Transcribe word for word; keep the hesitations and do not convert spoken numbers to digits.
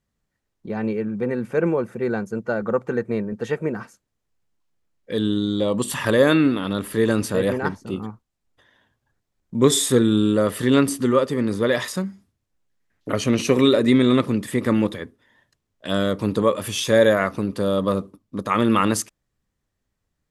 يعني ال- بين الفيرم والفريلانس انت جربت الاتنين، انت شايف مين احسن؟ ال- بص حاليا انا الفريلانس شايف اريح مين لي احسن؟ بكتير. اه. بص الفريلانس دلوقتي بالنسبه لي احسن، عشان الشغل القديم اللي انا كنت فيه كان متعب. آه كنت ببقى في الشارع، كنت بت- بتعامل مع ناس